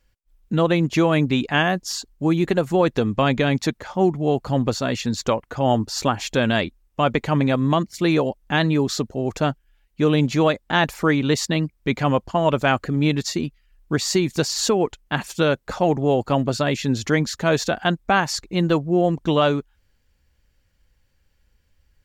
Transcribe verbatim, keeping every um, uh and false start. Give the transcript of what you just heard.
Not enjoying the ads? Well, you can avoid them by going to coldwarconversations.com slash donate. By becoming a monthly or annual supporter, you'll enjoy ad-free listening, become a part of our community, receive the sought-after Cold War Conversations drinks coaster, and bask in the warm glow